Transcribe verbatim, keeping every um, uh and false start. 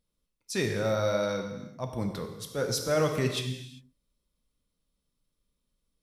Sì, ehm, appunto, spe- spero che ci